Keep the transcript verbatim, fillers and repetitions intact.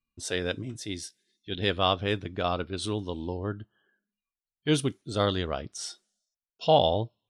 say that means he's Yod-Heh-Vav-Heh, the God of Israel, the Lord. Here's what Zarlia writes. Paul